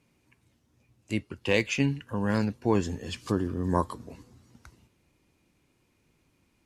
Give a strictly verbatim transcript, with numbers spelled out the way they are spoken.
The protection around the poison is pretty remarkable.